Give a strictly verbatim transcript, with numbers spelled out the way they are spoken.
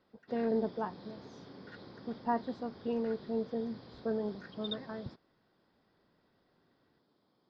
Up there in the blackness, with patches of green and crimson swimming before my eyes.